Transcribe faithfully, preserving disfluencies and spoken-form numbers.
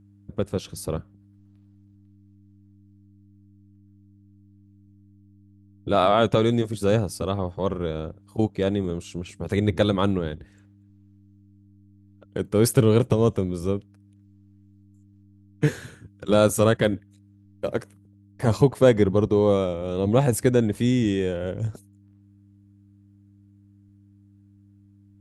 بات فشخ الصراحه. لا عاد تقول مفيش زيها الصراحه، وحوار آه، اخوك يعني مش مش محتاجين نتكلم عنه يعني. التويستر من غير طماطم بالظبط. لا الصراحه كان أكتر. كاخوك فاجر برضو هو. انا ملاحظ كده ان في